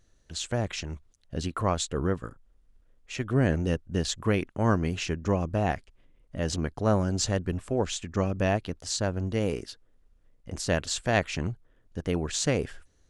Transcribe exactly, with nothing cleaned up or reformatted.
satisfaction as he crossed the river, chagrined that this great army should draw back, as McClellan's had been forced to draw back at the Seven Days, and satisfaction that they were safe